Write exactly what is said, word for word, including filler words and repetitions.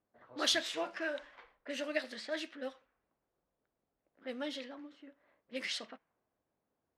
Moi, chaque fois que, que je regarde ça, je pleure. Vraiment, j'ai les larmes aux yeux. Bien que je ne sois pas.